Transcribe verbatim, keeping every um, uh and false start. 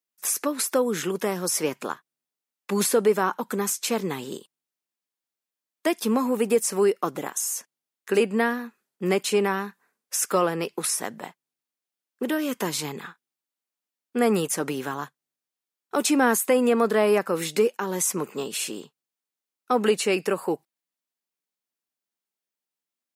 spoustou žlutého světla. Působivá okna zčernají. Teď mohu vidět svůj odraz. Klidná, nečinná, s koleny u sebe. Kdo je ta žena? Není, co bývala. Oči má stejně modré jako vždy, ale smutnější. Obličej trochu